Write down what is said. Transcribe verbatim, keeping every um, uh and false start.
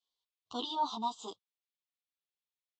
鳥を放す。